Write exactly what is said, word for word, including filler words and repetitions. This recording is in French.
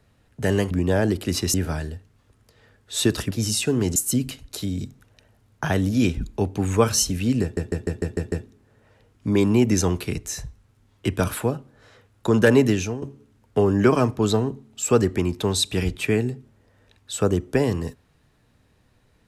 dans le tribunal ecclésiastival. Cette réquisition médiatique qui, alliée au pouvoir civil, menait des enquêtes et parfois condamnait des gens en leur imposant soit des pénitences spirituelles, soit des peines